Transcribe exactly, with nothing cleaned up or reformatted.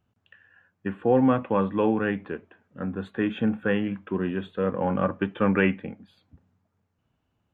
The format was low-rated, and the station failed to register on Arbitron ratings.